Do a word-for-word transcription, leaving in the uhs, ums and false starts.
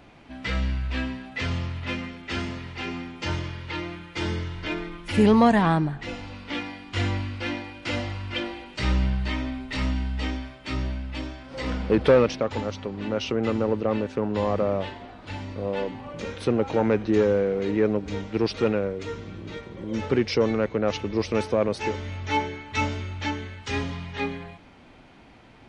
Filmorama. I to je znači tako nešto, mešavina melodrame, film noara, crne komedije, jednog društvene priče o nekoj našoj društvenoj stvarnosti.